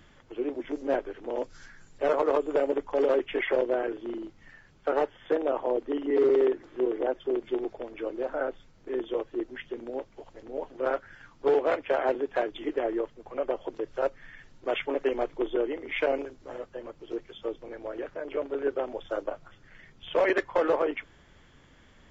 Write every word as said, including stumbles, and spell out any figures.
گذاری وجود نداره. ما در حال حاضر در مورد کالاهای کشاورزی فقط سه نهاده ذرت و جو و کنجاله هست به اضافه گوشت مرغ، تخم مرغ و روغن که ارز ترجیحی دریافت میکنن و خب بهتر مشمول قیمت گذاری میشن، قیمت گذاری که سازمان حمایت انجام بده و مصوب است. سایر کالاهایی که